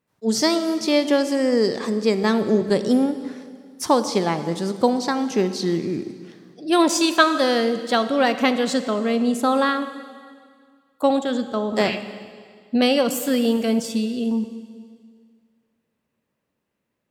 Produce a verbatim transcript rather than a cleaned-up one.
五声音阶就是很简单，五个音凑起来的，就是宫商角徵羽。用西方的角度来看，就是哆瑞咪嗦拉，宫就是哆，对，没有四音跟七音。